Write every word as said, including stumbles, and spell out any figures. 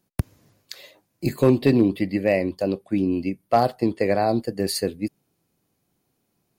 I contenuti diventano quindi parte integrante del servizio.